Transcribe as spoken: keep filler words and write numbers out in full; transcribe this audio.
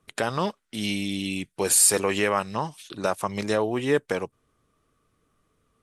mexicano y pues se lo llevan, ¿no? La familia huye, pero